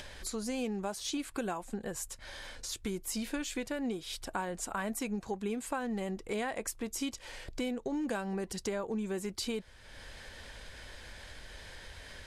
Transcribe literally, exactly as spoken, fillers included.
zu sehen, was schiefgelaufen ist. Spezifisch wird er nicht. Als einzigen Problemfall nennt er explizit den Umgang mit der Universität.